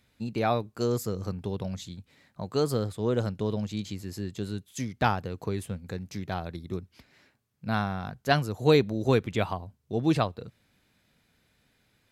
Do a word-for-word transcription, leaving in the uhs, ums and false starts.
你得要割舍很多东西。哦，割舍所谓的很多东西，其实是就是巨大的亏损跟巨大的利润。那这样子会不会比较好？我不晓得。